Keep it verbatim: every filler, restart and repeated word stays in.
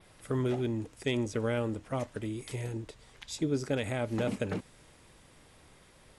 for moving things around the property, and she was going to have nothing.